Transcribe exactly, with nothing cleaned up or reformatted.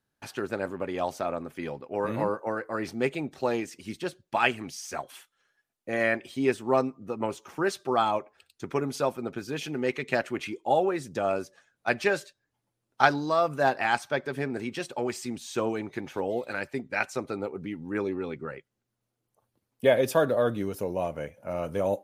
faster than everybody else out on the field, or, mm-hmm. or, or, or he's making plays. He's just by himself. And he has run the most crisp route to put himself in the position to make a catch, which he always does. I just, I love that aspect of him, that he just always seems so in control. And I think that's something that would be really, really great. Yeah, it's hard to argue with Olave. Uh, they all